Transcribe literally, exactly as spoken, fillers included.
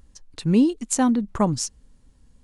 To me, it sounded promising.